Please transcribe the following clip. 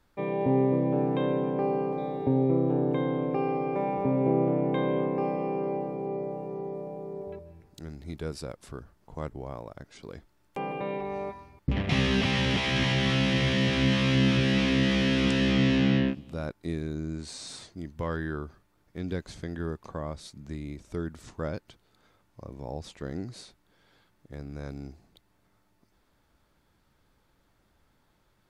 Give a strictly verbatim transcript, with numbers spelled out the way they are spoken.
And he does that for quite a while, actually. That is, you bar your index finger across the third fret of all strings, and then